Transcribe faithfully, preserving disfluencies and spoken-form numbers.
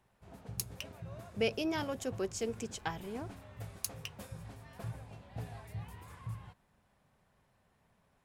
Be inyalo chopo chieng' tich ariyo